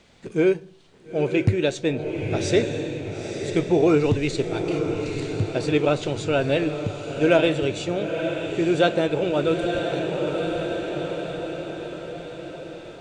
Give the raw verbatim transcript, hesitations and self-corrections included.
Eux ont vécu la semaine passée, parce que pour eux aujourd'hui c'est Pâques, la célébration solennelle de la résurrection que nous atteindrons à notre